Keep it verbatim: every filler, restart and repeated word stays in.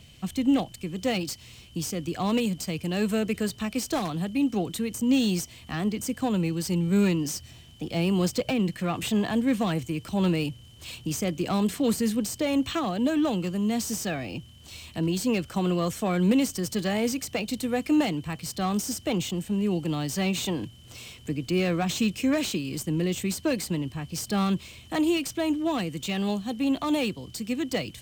did not give a date. He said the army had taken over because Pakistan had been brought to its knees and its economy was in ruins. The aim was to end corruption and revive the economy. He said the armed forces would stay in power no longer than necessary. A meeting of Commonwealth foreign ministers today is expected to recommend Pakistan's suspension from the organisation. Brigadier Rashid Qureshi is the military spokesman in Pakistan, and he explained why the general had been unable to give a date